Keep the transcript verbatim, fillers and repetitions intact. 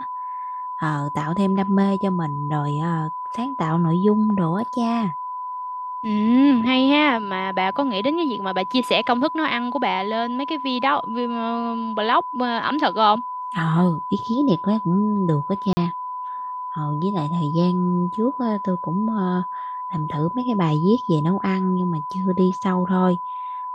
ờ, tạo thêm đam mê cho mình rồi ờ, sáng tạo nội dung đồ á cha. Ừ, hay ha, mà bà có nghĩ đến cái việc mà bà chia sẻ công thức nấu ăn của bà lên mấy cái video vi- ờ, blog ờ, ẩm thực không? Ờ, ý kiến này có cũng được á cha. Ờ, với lại thời gian trước á, tôi cũng ờ, làm thử mấy cái bài viết về nấu ăn nhưng mà chưa đi sâu thôi.